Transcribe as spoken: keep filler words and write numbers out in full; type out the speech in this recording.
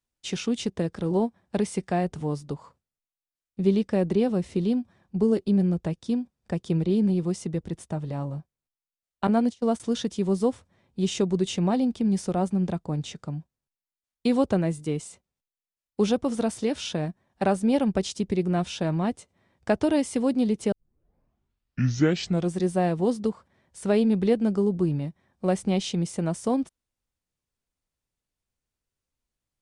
Чешуйчатое крыло рассекает воздух. Великое древо Филим было именно таким, каким Рейна его себе представляла. Она начала слышать его зов, еще будучи маленьким несуразным дракончиком. И вот она здесь. Уже повзрослевшая, размером почти перегнавшая мать, которая сегодня летела, изящно разрезая воздух своими бледно-голубыми, лоснящимися на солнце